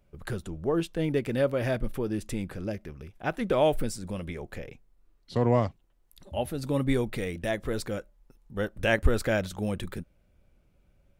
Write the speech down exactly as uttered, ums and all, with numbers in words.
Because the worst thing that can ever happen for this team collectively, I think the offense is going to be okay. So do I. Offense is going to be okay. Dak Prescott, Dak Prescott is going to